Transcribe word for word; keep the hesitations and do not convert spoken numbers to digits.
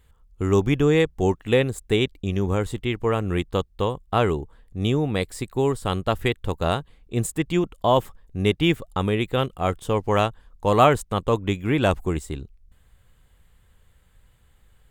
ৰবিড'য়ে Portland state ইউনিভাৰ্চিটিৰ পৰা নৃতত্ত্ব আৰু নিউ মেক্সিকোৰ ছাণ্টা ফেত থকা ইনষ্টিটিউট অৱ নেটিভ আমেৰিকান আৰ্টছৰ পৰা কলাৰ স্নাতক ডিগ্ৰী লাভ কৰিছিল।